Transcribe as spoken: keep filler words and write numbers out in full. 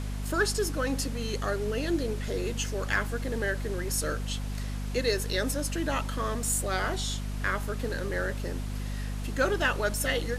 First is going to be our landing page for African American research. It is ancestry dot com slash African American. If you go to that website, you're